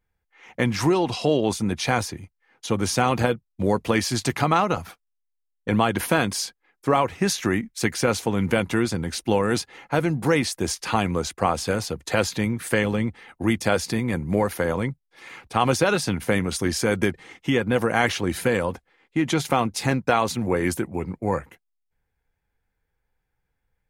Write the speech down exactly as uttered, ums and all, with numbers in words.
and drilled holes in the chassis so the sound had more places to come out of. In my defense, throughout history, successful inventors and explorers have embraced this timeless process of testing, failing, retesting, and more failing. Thomas Edison famously said that he had never actually failed. He had just found ten thousand ways that wouldn't work.